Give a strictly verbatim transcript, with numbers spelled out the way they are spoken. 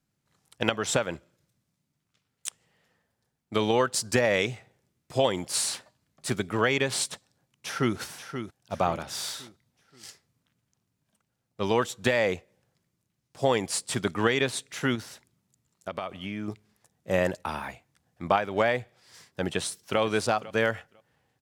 And number seven, the Lord's day points to the greatest truth, truth about truth, us. Truth, truth. The Lord's day points to the greatest truth about you and I. And by the way, let me just throw this out there.